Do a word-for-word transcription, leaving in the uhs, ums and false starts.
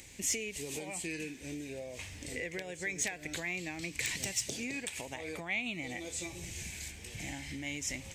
seed. Yeah, seed and, and the, uh, it really brings out the grain, though. I mean, God, that's beautiful, that oh, yeah. grain in it. Yeah, amazing.